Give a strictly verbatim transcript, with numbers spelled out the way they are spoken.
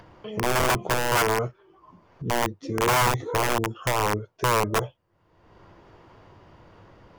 no kurwara mitiweli kandi ntawe uterwa